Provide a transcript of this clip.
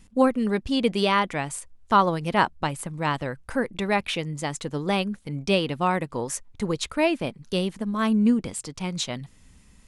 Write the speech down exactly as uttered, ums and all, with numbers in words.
Wharton repeated the address, following it up by some rather curt directions as to the length and date of articles, to which Craven gave the minutest attention.